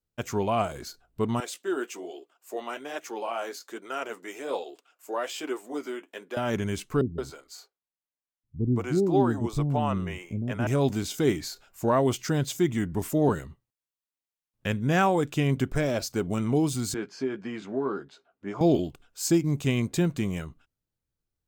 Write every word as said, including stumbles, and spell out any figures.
natural eyes, but my spiritual, for my natural eyes could not have beheld, for I should have withered and died in his presence. But his glory was upon me, and I beheld his face, for I was transfigured before him. And now it came to pass that when Moses had said these words, behold, Satan came tempting him,